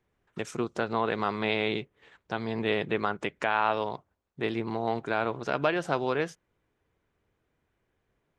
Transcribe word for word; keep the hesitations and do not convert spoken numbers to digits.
de frutas, ¿no? De mamey, también de, de mantecado, de limón, claro. O sea, varios sabores.